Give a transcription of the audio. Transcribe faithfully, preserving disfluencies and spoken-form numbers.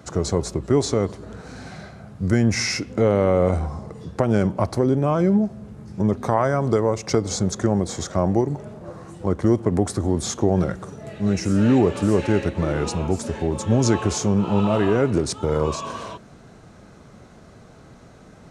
Kā sauc to pilsētu, viņš uh, paņēma atvaļinājumu un ar kājām devās četrsimt kilometrus uz Hamburgu, lai kļūtu par Buxtehūdas skolnieku. Un viņš ir ļoti, ļoti ietekmējies no Buxtehūdas muzikas un, un arī ērģeļspēles.